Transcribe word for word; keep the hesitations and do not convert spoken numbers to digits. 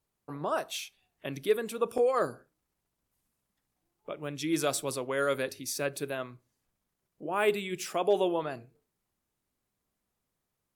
much and given to the poor." But when Jesus was aware of it, he said to them, "Why do you trouble the woman?